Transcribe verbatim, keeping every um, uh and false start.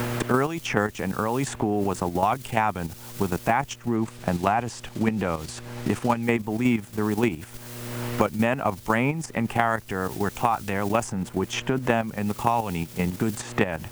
The early church and early school was a log cabin with a thatched roof and latticed windows, if one may believe the relief. But men of brains and character were taught there lessons which stood them in the colony in good stead.